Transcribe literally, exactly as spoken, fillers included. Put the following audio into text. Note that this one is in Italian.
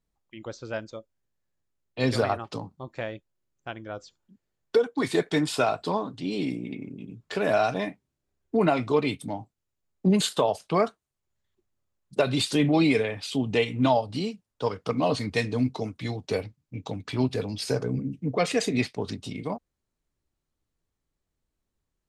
in questo senso. Esatto. Ok, la ringrazio. Per cui si è pensato di creare un algoritmo, un software da distribuire su dei nodi, dove per nodo si intende un computer, un computer, un server, un, un qualsiasi dispositivo,